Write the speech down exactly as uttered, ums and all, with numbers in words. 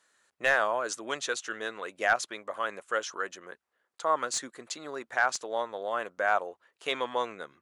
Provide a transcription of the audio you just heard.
Now, as the Winchester men lay gasping behind the fresh regiment, Thomas, who continually passed along the line of battle, came among them,